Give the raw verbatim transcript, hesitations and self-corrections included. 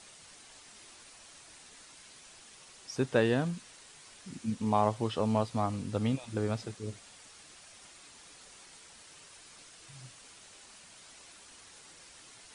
ست ايام. م- معرفوش، اول مرة اسمع عن ده، مين اللي بيمثل فيه؟